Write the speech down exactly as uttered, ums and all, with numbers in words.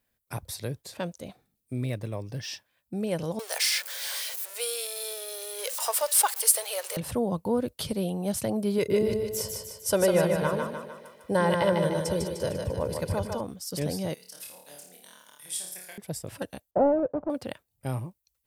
Absolut. femtio. Medelålders. Medelålders. Vi har fått faktiskt en hel del frågor kring, jag slängde ju ut som jag gör ibland när ämnena tryter på vad vi ska prata om, så slänger jag ut en fråga. Hur känns det själv? Jag kommer till det. Jaha.